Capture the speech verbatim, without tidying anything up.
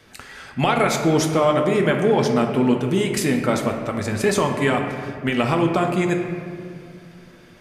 Marraskuusta on viime vuosina tullut viiksien kasvattamisen sesonkia, millä halutaan kiinnittää